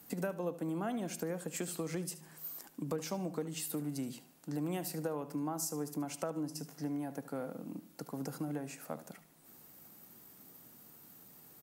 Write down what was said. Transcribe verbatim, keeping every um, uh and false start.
Всегда было понимание, что я хочу служить большому количеству людей. Для меня всегда вот массовость, масштабность — это для меня такой, такой вдохновляющий фактор.